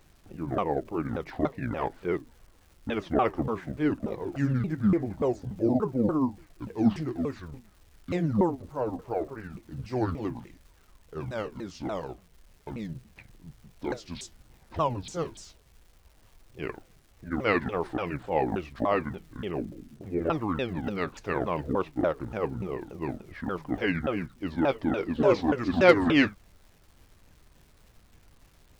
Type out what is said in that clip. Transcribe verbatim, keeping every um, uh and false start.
You're not operating a trucking outfit. And it's not a commercial vehicle. You need to be able to go from border to border and ocean to ocean in your private property and enjoy liberty. And that is how, I mean, that's just common sense. You know, you imagine our founding fathers driving, you know, wandering into the next town on horseback and having the, the sheriff go, hey, is that, is that, is that,